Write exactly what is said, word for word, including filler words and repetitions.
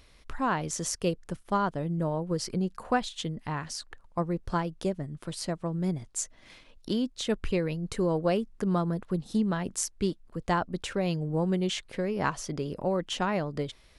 Prize escaped the father, nor was any question asked or reply given for several minutes, each appearing to await the moment when he might speak without betraying womanish curiosity or childish